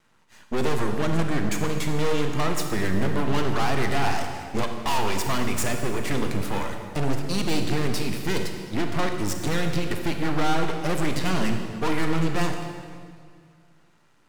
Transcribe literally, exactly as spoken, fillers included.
With over one hundred twenty-two million parts for your number one ride or die, you'll always find exactly what you're looking for. And with eBay Guaranteed Fit, your part is guaranteed to fit your ride every time or your money back.